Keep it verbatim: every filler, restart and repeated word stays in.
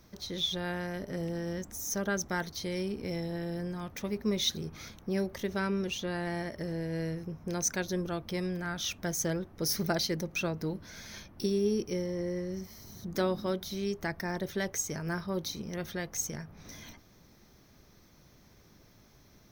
że coraz bardziej no, człowiek myśli. Nie ukrywam, że no, z każdym rokiem nasz PESEL posuwa się do przodu i dochodzi taka refleksja, nachodzi refleksja.